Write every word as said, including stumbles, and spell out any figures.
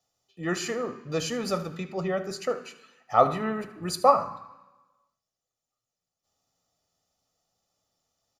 your shoe, the shoes of the people here at this church. How do you re- respond?